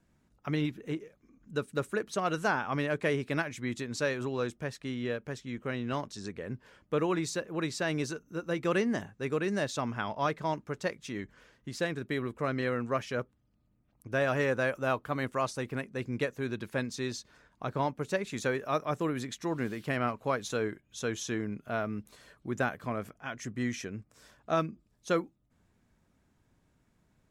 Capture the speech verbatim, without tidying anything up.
I mean, he, he, the the flip side of that, I mean, okay, he can attribute it and say it was all those pesky uh, pesky Ukrainian Nazis again, but all he's what he's saying is that, that they got in there. They got in there somehow. I can't protect you. He's saying to the people of Crimea and Russia, they are here. They they are coming for us. They can they can get through the defences. I can't protect you. So I, I thought it was extraordinary that he came out quite so so soon um, with that kind of attribution. Um, so.